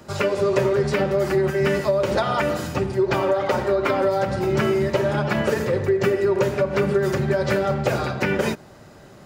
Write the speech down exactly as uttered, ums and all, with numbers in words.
Show so little that you don't hear me utter. If you are a adult or a teenager, then every day you wake up you feel read a chapter.